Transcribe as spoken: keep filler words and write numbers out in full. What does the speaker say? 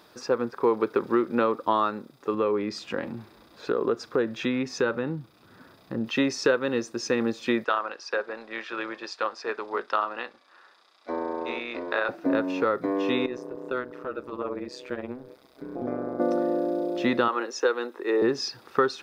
seventh chord with the root note on the low E string. So let's play G seven, and G seven is the same as G dominant seven. Usually we just don't say the word dominant. E, F, F sharp, G is the third fret of the low E string. G dominant seventh is first